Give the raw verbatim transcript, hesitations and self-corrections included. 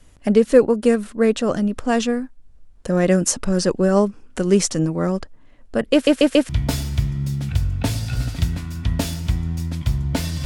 And if it will give Rachel any pleasure, though I don't suppose it will, the least in the world, but if, if, if, if...